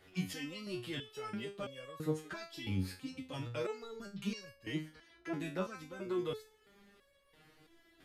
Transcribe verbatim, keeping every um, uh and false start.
i cenieni kielczanie pan Jarosław Kaczyński i pan Roman Giertych kandydować będą do